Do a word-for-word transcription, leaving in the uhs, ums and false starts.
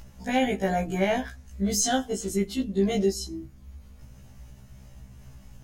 Père est à la guerre, Lucien fait ses études de médecine.